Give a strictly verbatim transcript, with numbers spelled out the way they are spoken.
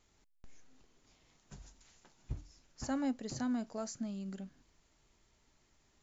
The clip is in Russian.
самые пресамые классные игры